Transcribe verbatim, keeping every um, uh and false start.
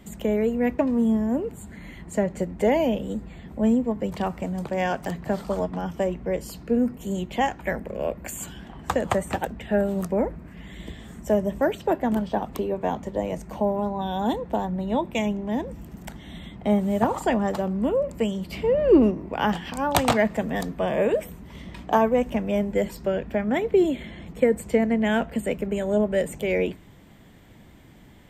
Scary Recommends. So today we will be talking about a couple of my favorite spooky chapter books. So this October. So the first book I'm going to talk to you about today is Coraline by Neil Gaiman. And it also has a movie too. I highly recommend both. I recommend this book for maybe kids ten and up because it can be a little bit scary.